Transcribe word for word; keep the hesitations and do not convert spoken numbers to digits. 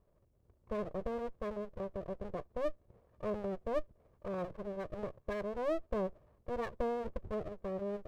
So I don't understand if there's an open breakfast on May fifth, um, coming up next Saturday. So get out there and support our farmers